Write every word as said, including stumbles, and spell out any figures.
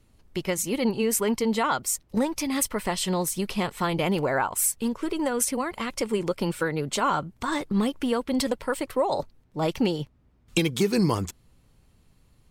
Because you didn't use LinkedIn Jobs. LinkedIn has professionals you can't find anywhere else, including those who aren't actively looking for a new job, but might be open to the perfect role, like me. In a given month,